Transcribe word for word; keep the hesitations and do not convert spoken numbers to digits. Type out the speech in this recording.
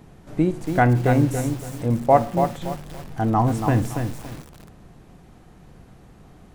Speech contains important announcements